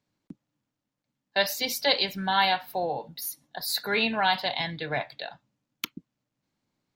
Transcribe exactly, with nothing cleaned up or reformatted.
Her sister is Maya Forbes, a screenwriter and director.